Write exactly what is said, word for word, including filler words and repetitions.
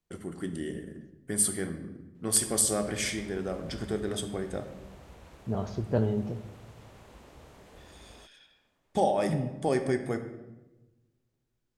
Liverpool, quindi penso che non si possa prescindere da un giocatore della sua qualità. No, assolutamente. Poi, Mm. poi, poi, poi,